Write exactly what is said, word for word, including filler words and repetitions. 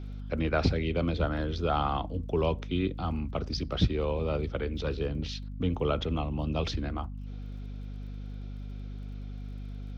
que anirà seguida, a més a més, d'un col·loqui amb participació de diferents agents vinculats en el món del cinema.